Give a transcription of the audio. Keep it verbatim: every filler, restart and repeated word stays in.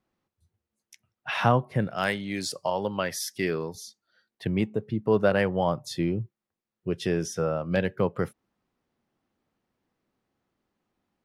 how can I use all of my skills to meet the people that I want to, which is uh, medical prof-